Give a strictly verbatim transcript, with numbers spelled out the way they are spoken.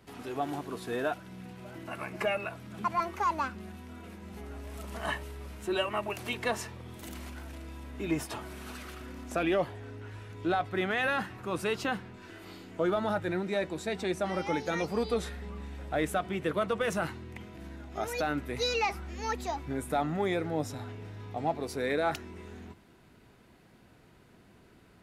Entonces vamos a proceder a arrancarla. Arrancarla. Se le da unas vuelticas y listo. Salió la primera cosecha. Hoy vamos a tener un día de cosecha y estamos recolectando frutos. Ahí está Peter. ¿Cuánto pesa? Bastante. Kilos, mucho. Está muy hermosa. Vamos a proceder a